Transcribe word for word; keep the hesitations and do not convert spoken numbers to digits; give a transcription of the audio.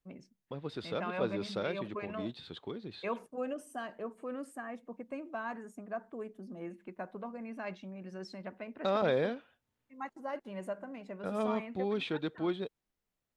mesmo. Mas você Então sabe eu fazer organizei, site eu de fui no, convite, essas coisas? eu fui no, sa- eu fui no site porque tem vários assim gratuitos mesmo, porque tá tudo organizadinho, eles assim, já vem Ah, praticamente tudo é? sistematizadinho, exatamente. Aí você só Ah, entra e vai poxa, depois, encaixando.